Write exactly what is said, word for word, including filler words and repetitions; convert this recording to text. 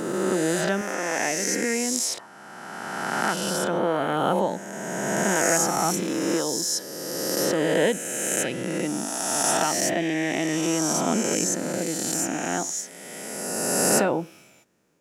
the wisdom I've experienced. Just a whole, that recipe feels so good. It's like you can stop spending your energy in this one place and put it into something else. So